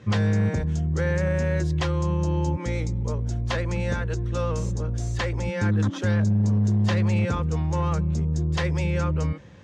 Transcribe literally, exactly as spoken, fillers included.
Man, rescue me, whoa. Take me out the club, whoa. Take me out the trap, whoa. Take me off the market, take me off the